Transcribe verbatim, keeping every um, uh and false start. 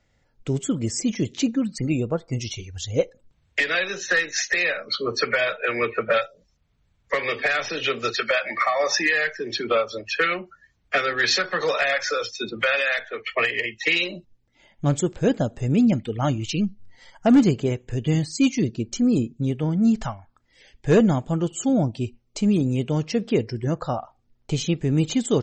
도축의 시주 지gur 증거 여발 견주 제기버세. The United States stands with Tibet and with Tibet from the passage of the Tibetan Policy Act in two thousand two and the Reciprocal Access to Tibet Act of twenty eighteen. 먼저 표다 표민념도 라유진 아메리게 표된 시주의 팀이 니도 니탕 표나 판도 총원기 팀이 니도 접게 주려카 대신 표민 취소